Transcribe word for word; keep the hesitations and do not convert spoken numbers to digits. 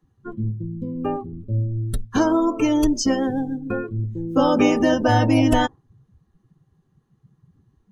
How can you forgive the Babylon?